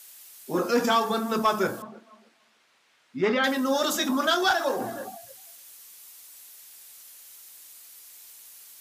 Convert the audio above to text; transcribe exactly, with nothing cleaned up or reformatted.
और अचाव वन पत ये आम नूर सत मुनव्वर गो